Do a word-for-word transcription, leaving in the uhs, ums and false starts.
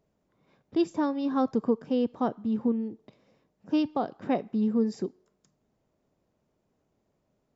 please tell me how to cook Claypot Bee Hoon Claypot Crab Bee Hoon Soup